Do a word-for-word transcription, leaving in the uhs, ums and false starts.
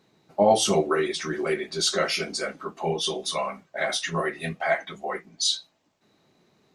also raised related discussions and proposals on asteroid impact avoidance.